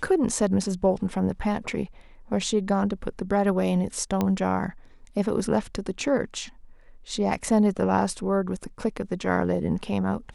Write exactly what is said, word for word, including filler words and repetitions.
couldn't, said Missus Bolton from the pantry, where she had gone to put the bread away in its stone jar, if it was left to the church. She accented the last word with the click of the jar lid and came out.